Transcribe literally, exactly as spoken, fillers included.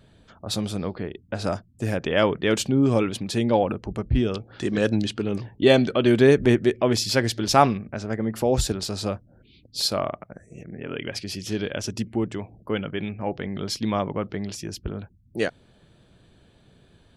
Og som sådan, okay, altså, det her, det er jo, det er jo et snydehold, hvis man tænker over det på papiret. Det er Madden, vi spiller nu. Ja, og det er jo det, og hvis de så kan spille sammen, altså, hvad kan man ikke forestille sig, så, så jamen, jeg ved ikke, hvad skal jeg sige til det. Altså, de burde jo gå ind og vinde over Bengals, lige meget hvor godt Bengals de har spillet det. Ja.